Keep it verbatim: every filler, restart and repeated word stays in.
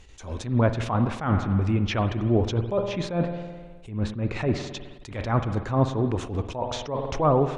told him where to find the fountain with the enchanted water, but she said he must make haste to get out of the castle before the clock struck twelve.